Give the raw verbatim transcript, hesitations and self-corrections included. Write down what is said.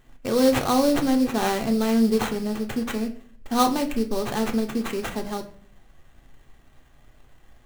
It was always my desire and my ambition as a teacher to help my pupils as my teachers had helped